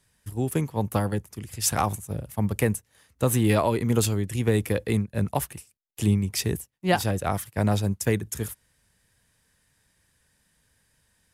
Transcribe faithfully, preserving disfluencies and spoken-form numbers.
Roelvink. Want daar werd natuurlijk gisteravond uh, van bekend dat hij uh, al inmiddels alweer drie weken in een afkliniek zit. Ja. In Zuid-Afrika na zijn tweede terug.